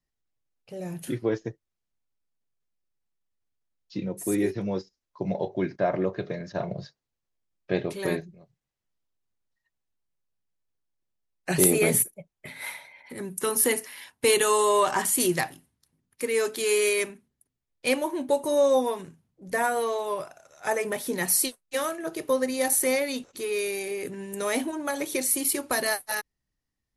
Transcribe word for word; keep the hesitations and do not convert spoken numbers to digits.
Claro. Si fuese, si no Sí, pudiésemos como ocultar lo que pensamos, pero pues claro. no. Eh, Así bueno, es. Entonces, pero así, David, creo que hemos un poco dado a la imaginación lo que podría ser y que no es un mal ejercicio para